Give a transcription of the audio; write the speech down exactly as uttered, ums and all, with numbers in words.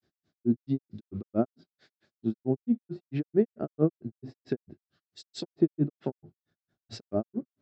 Le dîne de Babas, nous avons dit que si jamais un homme décède sans hériter d'enfant à sa femme,